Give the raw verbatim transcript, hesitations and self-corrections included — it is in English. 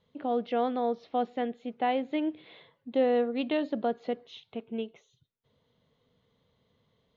Clinical journals for sensitizing the readers about such techniques.